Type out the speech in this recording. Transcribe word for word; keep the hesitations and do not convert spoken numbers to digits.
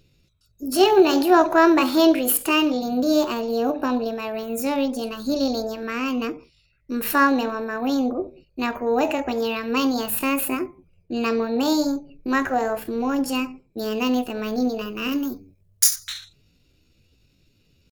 Je, unajua kwamba Henry Stanley ndiye aliyeupa mlima Rwenzori jina hili lenye maana mfalme wa mawingu na kuuweka kwenye ramani ya sasa mnamo Mei mwaka wa elfu moja mia nane themanini na nane?